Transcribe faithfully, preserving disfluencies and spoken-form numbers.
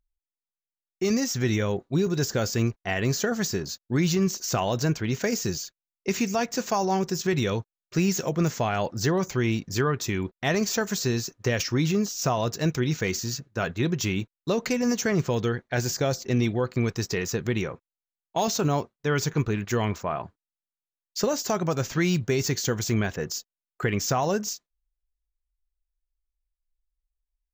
In this video, we will be discussing adding surfaces, regions, solids, and three D faces. If you'd like to follow along with this video, please open the file zero three zero two adding surfaces regions, solids, and three D faces.dwg located in the training folder as discussed in the working with this dataset video. Also note there is a completed drawing file. So let's talk about the three basic surfacing methods: creating solids,